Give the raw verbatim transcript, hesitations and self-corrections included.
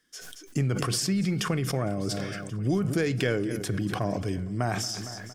in the preceding twenty-four hours, would they go to be part of a mass